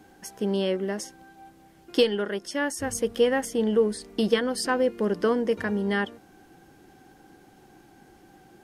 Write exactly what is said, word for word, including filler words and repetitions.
las tinieblas. Quien lo rechaza se queda sin luz y ya no sabe por dónde caminar.